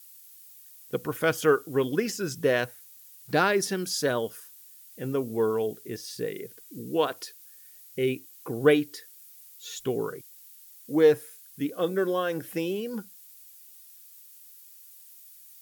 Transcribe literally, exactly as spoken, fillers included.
The professor releases death, dies himself, and the world is saved. What a great story. With the underlying theme